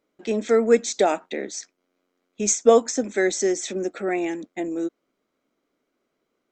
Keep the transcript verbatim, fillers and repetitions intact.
looking for witch doctors. He spoke some verses from the Quran and moved.